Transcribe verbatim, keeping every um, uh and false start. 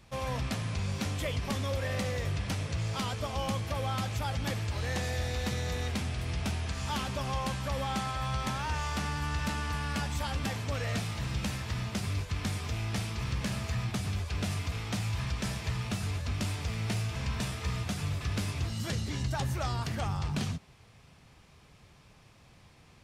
Dzień ponury, a dookoła czarne chmury, a dookoła czarne chmury. Wybita flacha.